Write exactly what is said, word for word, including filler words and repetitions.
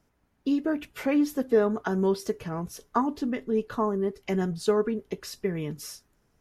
Ebert praised the film on most accounts, ultimately calling it an absorbing experience.